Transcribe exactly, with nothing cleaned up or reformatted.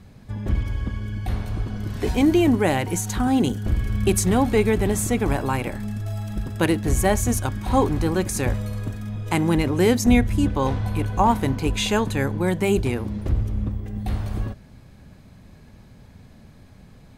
The Indian Red is tiny. It's no bigger than a cigarette lighter, but it possesses a potent elixir. And when it lives near people, it often takes shelter where they do.